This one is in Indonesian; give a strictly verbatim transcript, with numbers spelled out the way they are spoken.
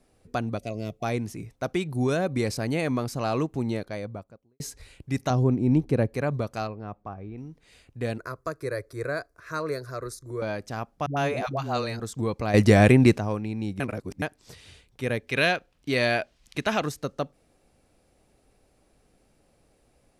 depan bakal ngapain sih. Tapi gue biasanya emang selalu punya kayak bucket list di tahun ini kira-kira bakal ngapain dan apa kira-kira hal yang harus gue capai, apa hal yang harus gue pelajarin di tahun ini kan Rakutnya. Kira-kira ya kita harus tetap